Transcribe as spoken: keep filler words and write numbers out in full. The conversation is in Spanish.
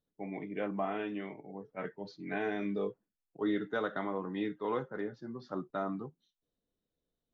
como ir al baño o estar cocinando o irte a la cama a dormir, todo lo estarías haciendo saltando